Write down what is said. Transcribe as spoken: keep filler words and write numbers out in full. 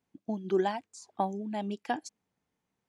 Ondulats o una mica secs.